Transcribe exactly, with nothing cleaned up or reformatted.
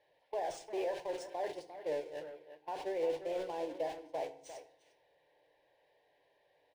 west, the airport's largest carrier, operated mainline depth flights.